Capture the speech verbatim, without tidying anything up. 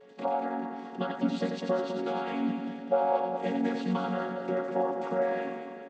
Like the six first nine, all in this manner, therefore pray.